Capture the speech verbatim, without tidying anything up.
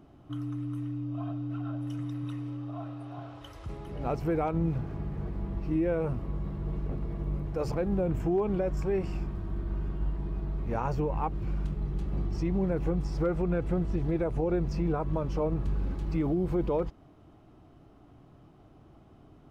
Und als wir dann hier das Rennen dann fuhren letztlich, ja so ab siebenhundertfünfzig, zwölfhundertfünfzig Meter vor dem Ziel hat man schon die Rufe deutlich